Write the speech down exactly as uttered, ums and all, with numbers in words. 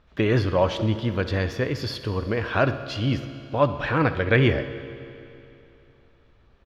تیز روشنی کی وجہ سے اس اسٹور میں ہر چیز بہت بھیانک لگ رہی ہے۔